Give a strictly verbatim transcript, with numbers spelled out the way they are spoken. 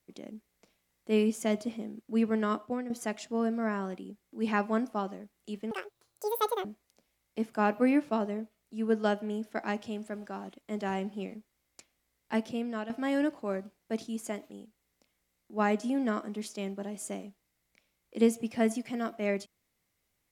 did. They said to him, "We were not born of sexual immorality. We have one Father, even God." Jesus said to them, "If God were your Father, you would love me, for I came from God, and I am here. I came not of my own accord, but he sent me. Why do you not understand what I say? It is because you cannot bear to